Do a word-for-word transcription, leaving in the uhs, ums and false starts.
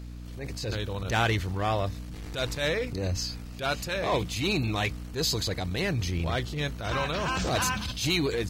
I think it says Dottie from Rolla. Dottie? Yes. Dottie. Oh, Gene, like, this looks like a man Gene. Well, I can't, I don't know. No, it's G, it's